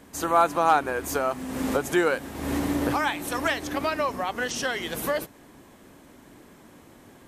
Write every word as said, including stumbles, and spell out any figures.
Masterminds behind it, so let's do it. All right, so Rich, come on over. I'm going to show you. The first